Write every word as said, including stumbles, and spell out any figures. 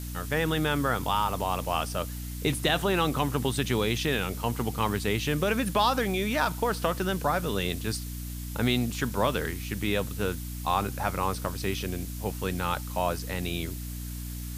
or a family member and blah, blah, blah, blah. So it's definitely an uncomfortable situation, an uncomfortable conversation. But if it's bothering you, yeah, of course, talk to them privately and just, I mean, it's your brother. You should be able to on, have an honest conversation and hopefully not cause any